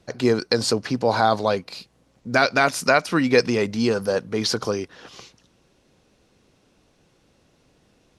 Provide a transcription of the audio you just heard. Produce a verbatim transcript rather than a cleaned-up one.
give, and so people have like that. That's that's where you get the idea that basically